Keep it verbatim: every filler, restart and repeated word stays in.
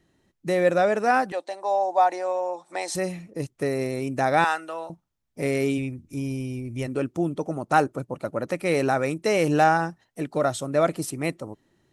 De verdad, verdad, yo tengo varios meses este, indagando eh, y, y viendo el punto como tal, pues porque acuérdate que la veinte es la, el corazón de Barquisimeto.